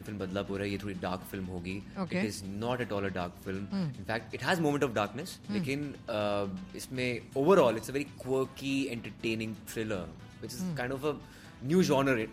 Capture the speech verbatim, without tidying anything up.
Film Badlapur है, ये थोड़ी डार्क फिल्म होगी. It is not at all a dark film. In fact it has moment of darkness, लेकिन uh, इसमें overall it's a very quirky entertaining thriller which is kind of a new genre